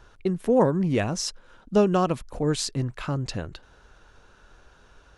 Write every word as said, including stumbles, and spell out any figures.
In form, yes, though not, of course, in content.